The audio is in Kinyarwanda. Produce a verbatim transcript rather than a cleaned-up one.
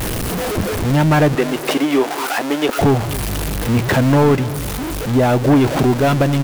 Nyamara Demetiriyo amenye ko Nikanori yaguye ku rugamba